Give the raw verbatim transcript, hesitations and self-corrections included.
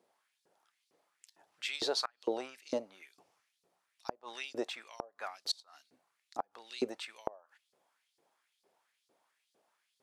Jesus, I believe in you. I believe that you are God's Son. I believe that you are